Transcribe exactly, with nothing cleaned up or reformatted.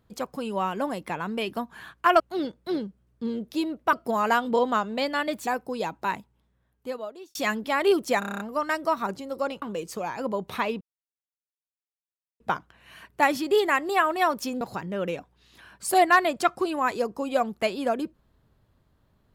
足快活，拢会甲咱骂讲，啊，咯嗯嗯，毋紧北寒人无嘛，免安尼食几啊摆，对无？你上惊你有食，讲咱讲校长都讲你放袂出来，还无歹放。但是你若尿尿真烦恼了，所以咱会足快活药具用第一咯，你